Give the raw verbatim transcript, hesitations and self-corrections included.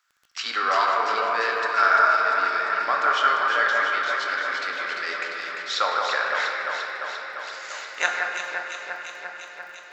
teeter off a little bit, uh, maybe in a month or so, but next week means it's going to continue to make solid gaps. Yeah, yeah, yeah, yeah, yeah, yeah.